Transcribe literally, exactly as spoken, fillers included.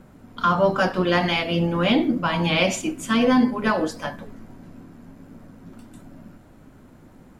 Abokatu lana egin nuen, baina ez zitzaidan hura gustatu.